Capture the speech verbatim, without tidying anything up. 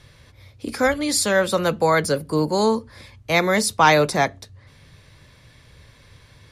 He currently serves on the boards of Google, Amyris Biotech,